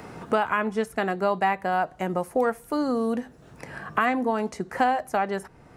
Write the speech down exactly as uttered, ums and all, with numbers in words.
but I'm just gonna go back up, and before food, I'm going to cut. So I just